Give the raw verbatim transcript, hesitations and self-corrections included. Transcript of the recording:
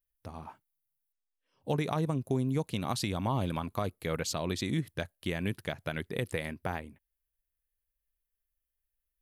odottaa. Oli aivan kuin jokin asia maailman kaikkeudessa olisi yhtäkkiä nytkähtänyt eteenpäin.